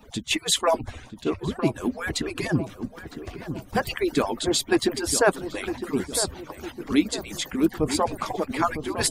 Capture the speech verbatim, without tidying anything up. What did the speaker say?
to choose from, don't really know where to begin. Pedigree dogs are split into seven main groups, breeds in each group have some common characteristics.